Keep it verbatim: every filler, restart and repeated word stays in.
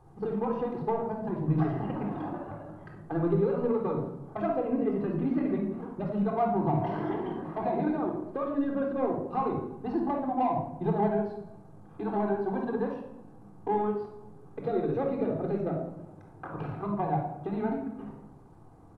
So if you want to shake the spoiled presentation, please. And then we'll give you a little nibble of both. I shan't tell you who it is, it says, can you see anything? Next thing you've got blindfolds on. Okay, here we go. Starting with you first of all. Holly, this is plate number one. You don't know whether it's, you don't know whether it's a wizard of a dish, or it's a kelly of a dish. Okay, go. Have a taste of that. Okay, come by that. Jenny, you ready?